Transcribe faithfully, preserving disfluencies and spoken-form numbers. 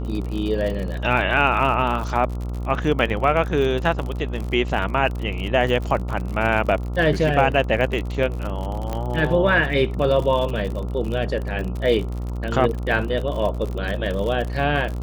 ที พี อะไรนั่นน่ะอ่าอ่าอ่าอ่าครับก็คือหมายถึงว่าก็คือถ้าสมมติติดหนึ่งปีสามารถอย่างนี้ได้ใช้ผ่อนผันมาแบบอยู่ที่บ้านได้แต่ก็ติดเครื่องอ๋อใช่เพราะว่าไอ้พรบใหม่ของกรมราชทัณฑ์ไอ้ทางเรือนจำเนี่ยก็ออกกฎหมายใหม่มาว่าถ้า